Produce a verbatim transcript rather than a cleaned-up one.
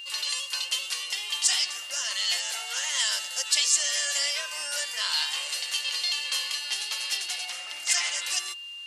Take a running around, chasing every night.